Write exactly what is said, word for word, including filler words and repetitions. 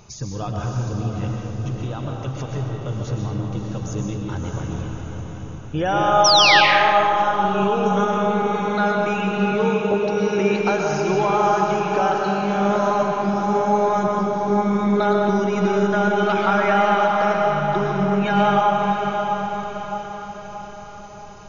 इससे मुराद हर ज़मीन है जो क़यामत तक फतेह होकर मुसलमानों के कब्जे में आने वाली है। या अय्युहन नबिय्यु कुल लिअज़वाजिका इन कुन्तना तुरिदनल हयातद दुनिया